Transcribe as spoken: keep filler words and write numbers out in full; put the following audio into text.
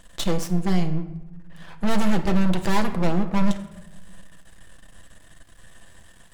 chase in vain. Another had been on defatigable when